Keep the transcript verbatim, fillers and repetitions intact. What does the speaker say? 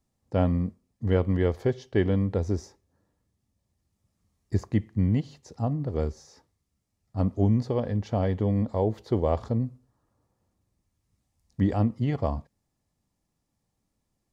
dann werden wir feststellen, dass es, es gibt nichts anderes an unserer Entscheidung aufzuwachen, wie an ihrer.